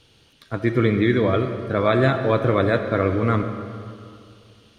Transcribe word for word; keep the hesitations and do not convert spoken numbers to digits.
A títol individual, treballa o ha treballat per a alguna empresa.